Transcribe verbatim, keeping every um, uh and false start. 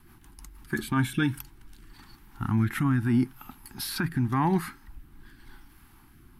fits nicely. And we'll try the second valve.